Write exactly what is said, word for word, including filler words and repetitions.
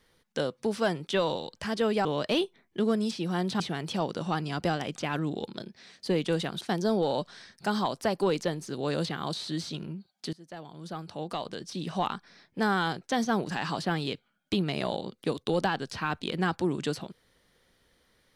的部分就他就要说，诶，如果你喜欢唱喜欢跳舞的话，你要不要来加入我们？所以就想反正我刚好再过一阵子我有想要实行就是在网络上投稿的计划，那站上舞台好像也并没有有多大的差别，那不如就从